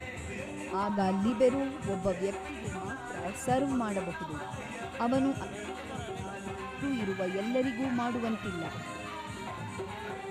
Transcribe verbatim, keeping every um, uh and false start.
ಆಗ ಲಿಬೆರೋ ಒಬ್ಬ ವ್ಯಕ್ತಿಗೆ ಮಾತ್ರ ಸರ್ವ್ ಮಾಡಬಹುದು. ಅವನು ಇರುವ ಎಲ್ಲರಿಗೂ ಮಾಡುವಂತಿಲ್ಲ.